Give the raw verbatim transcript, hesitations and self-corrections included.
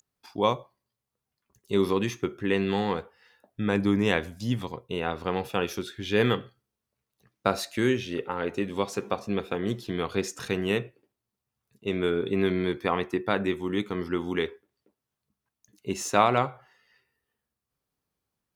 poids et aujourd'hui, je peux pleinement euh, m'adonner à vivre et à vraiment faire les choses que j'aime parce que j'ai arrêté de voir cette partie de ma famille qui me restreignait et, me, et ne me permettait pas d'évoluer comme je le voulais. Et ça, là,